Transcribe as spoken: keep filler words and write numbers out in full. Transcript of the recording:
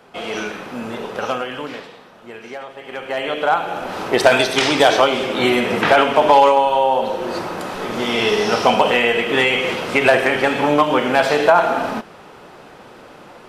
El, perdón, el lunes y el día doce creo que hay otra, están distribuidas hoy. Identificar un poco eh, los, eh, de, de, de la diferencia entre un hongo y una seta.